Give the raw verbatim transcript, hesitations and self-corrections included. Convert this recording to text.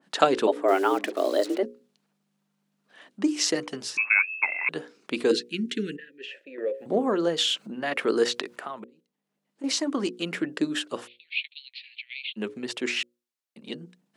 title for an article, isn't it? These sentences because into an atmosphere of more or less naturalistic comedy, they simply introduce a farcical exaggeration of Mister Sh's opinion